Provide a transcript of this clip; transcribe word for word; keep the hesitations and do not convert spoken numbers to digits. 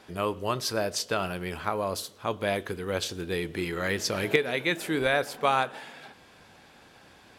You know, once that's done, I mean, how else, how bad could the rest of the day be, right? So I get, I get through that spot.